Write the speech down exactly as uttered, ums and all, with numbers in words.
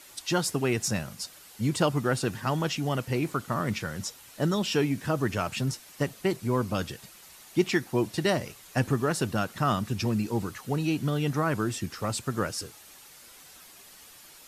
It's just the way it sounds. You tell Progressive how much you want to pay for car insurance, and they'll show you coverage options that fit your budget. Get your quote today at Progressive dot com to join the over twenty-eight million drivers who trust Progressive.